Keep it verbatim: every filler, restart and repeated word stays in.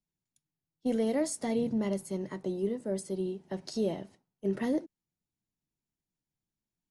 He later studied medicine at the University of Kiev in present